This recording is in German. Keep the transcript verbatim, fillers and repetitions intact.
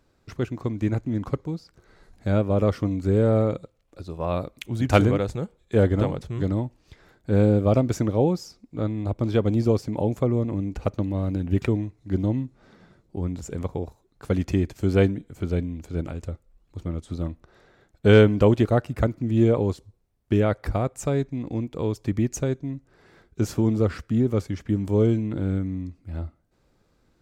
sprechen kommen, den hatten wir in Cottbus. Ja, war da schon sehr, also war U siebzehn Talent. War das, ne? Ja, genau, damals, hm. genau. Äh, war da ein bisschen raus, dann hat man sich aber nie so aus den Augen verloren und hat nochmal eine Entwicklung genommen und das ist einfach auch Qualität für sein, für sein, für sein Alter, muss man dazu sagen. Ähm, Daoud Iraki kannten wir aus B R K-Zeiten und aus D B-Zeiten. Ist für unser Spiel, was wir spielen wollen, ähm, ja,